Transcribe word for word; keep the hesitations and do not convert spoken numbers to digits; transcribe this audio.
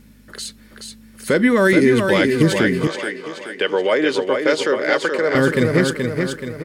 February, February is Black is History Month. Deborah White is a professor of African American history.